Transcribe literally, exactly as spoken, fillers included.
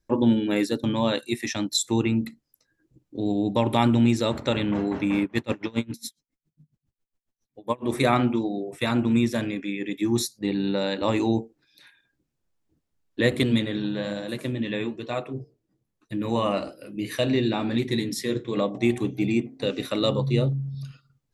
برضه مميزاته ان هو efficient storing. وبرضه عنده ميزه اكتر انه بي better joins. وبرضه في عنده في عنده ميزه ان بيريديوس الاي او. لكن من ال لكن من العيوب بتاعته ان هو بيخلي عمليه الانسيرت والابديت والديليت بيخليها بطيئه.